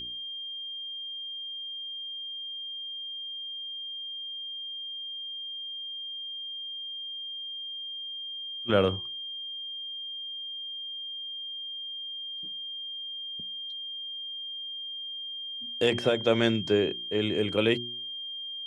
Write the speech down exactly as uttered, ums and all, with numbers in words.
Claro. Exactamente. El, el colegio